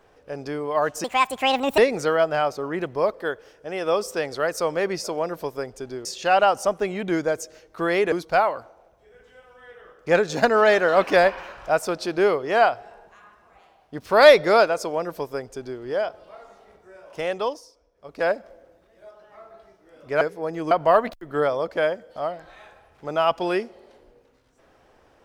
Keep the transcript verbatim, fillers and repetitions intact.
and do artsy, crafty, creative new things around the house, or read a book, or any of those things, right? So maybe it's a wonderful thing to do. Shout out something you do that's creative. Whose power? Get a generator. Get a generator. Okay, that's what you do. Yeah. You pray. Good. That's a wonderful thing to do. Yeah. Candles. Okay. Get up when you barbecue grill. Okay. All right. Monopoly.